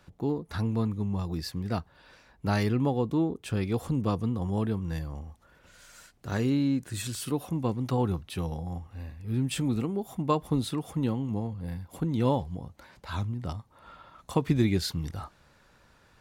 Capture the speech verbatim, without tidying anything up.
당번 근무하고 있습니다. 나이를 먹어도 저에게 혼밥은 너무 어렵네요. 나이 드실수록 혼밥은 더 어렵죠. 예, 요즘 친구들은 뭐 혼밥, 혼술, 혼영, 뭐 예, 혼여 뭐 다 합니다. 커피 드리겠습니다.